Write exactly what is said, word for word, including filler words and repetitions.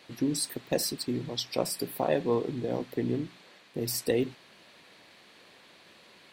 The Jews' capacity was justifiable in their opinion, they state.